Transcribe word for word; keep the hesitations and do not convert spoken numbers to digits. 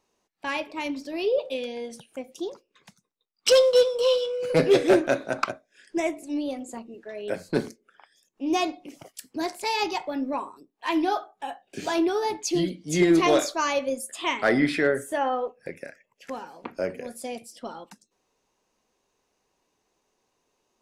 Five times three is fifteen. Ding, ding, ding. That's me in second grade. And then, let's say I get one wrong. I know uh, I know that two, you, you, two times what? five is ten. Are you sure? So, okay. twelve. Okay. Let's say it's twelve.